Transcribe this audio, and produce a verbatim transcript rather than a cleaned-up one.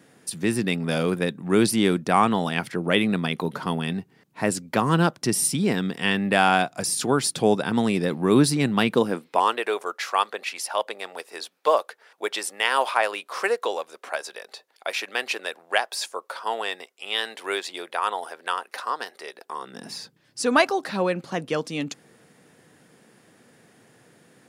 It's visiting, though, that Rosie O'Donnell, after writing to Michael Cohen, has gone up to see him, and uh, a source told Emily that Rosie and Michael have bonded over Trump, and she's helping him with his book, which is now highly critical of the president. I should mention that reps for Cohen and Rosie O'Donnell have not commented on this. So Michael Cohen pled guilty in